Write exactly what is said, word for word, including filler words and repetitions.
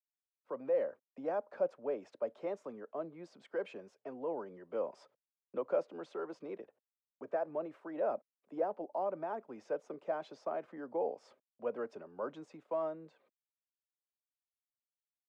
From there, the app cuts waste by canceling your unused subscriptions and lowering your bills. No customer service needed. With that money freed up, the app will automatically set some cash aside for your goals, whether it's an emergency fund,